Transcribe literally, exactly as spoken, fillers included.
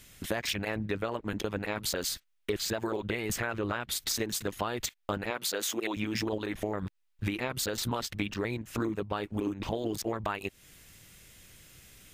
Affection and development of an abscess. If several days have elapsed since the fight, an abscess will usually form. The abscess must be drained through the bite wound holes or by it.